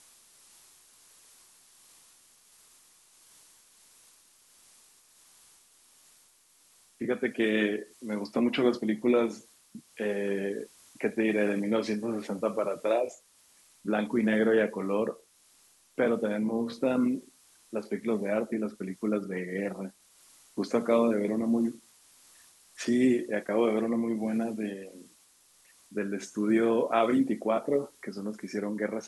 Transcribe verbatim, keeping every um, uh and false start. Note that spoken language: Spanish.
Fíjate que me gustan mucho las películas, eh, ¿qué te diré? De mil novecientos sesenta para atrás, blanco y negro y a color, pero también me gustan las películas de arte y las películas de guerra. Justo acabo de ver una muy, sí, acabo de ver una muy buena de, del estudio A veinticuatro, que son los que hicieron Guerra